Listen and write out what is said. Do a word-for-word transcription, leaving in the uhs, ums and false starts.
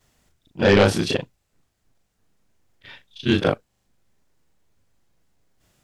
那段时间。是的。